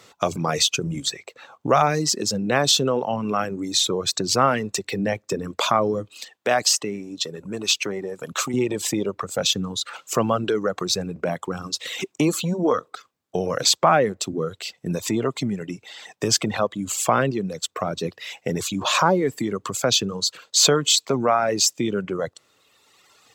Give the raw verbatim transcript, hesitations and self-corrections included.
of Maestro Music. Rise is a national online resource designed to connect and empower backstage and administrative and creative theater professionals from underrepresented backgrounds. If you work or aspire to work in the theater community, this can help you find your next project. And if you hire theater professionals, search the Rise Theater Directory.